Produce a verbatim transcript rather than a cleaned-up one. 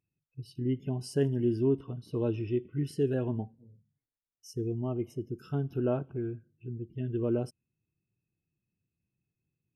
que celui qui enseigne les autres sera jugé plus sévèrement. C'est vraiment avec cette crainte-là que je me tiens de voilà.